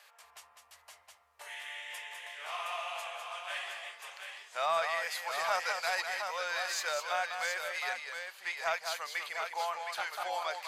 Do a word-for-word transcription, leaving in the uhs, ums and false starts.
Oh yes, we are the Navy Blues, uh, Mark Murphy, and big hugs from Mickey McGuire, two former